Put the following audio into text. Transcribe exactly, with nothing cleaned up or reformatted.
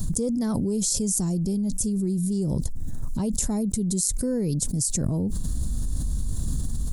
did not wish his identity revealed. I tried to discourage Mister Oak.